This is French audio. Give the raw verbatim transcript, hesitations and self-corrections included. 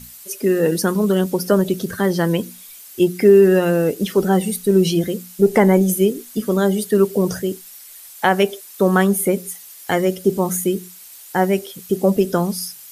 que le syndrome de l'imposteur ne te quittera jamais et que euh, il faudra juste le gérer, le canaliser, il faudra juste le contrer avec ton mindset, avec tes pensées, avec tes compétences,